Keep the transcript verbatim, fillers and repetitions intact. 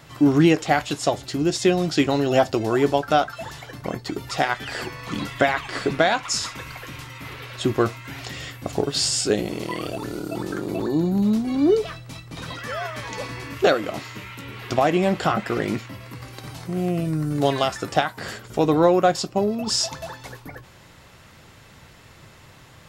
reattach itself to the ceiling, so you don't really have to worry about that. I'm going to attack the back bats. Super, of course, and there we go. Dividing and conquering. And one last attack for the road, I suppose.